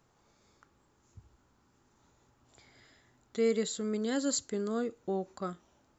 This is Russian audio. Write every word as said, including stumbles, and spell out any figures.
террис у меня за спиной okko